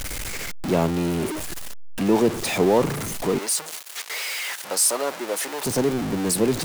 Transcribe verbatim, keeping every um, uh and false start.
يعني لغة حوار كويسة. بس انا بيبقى في نقطة تانية بالنسبة لي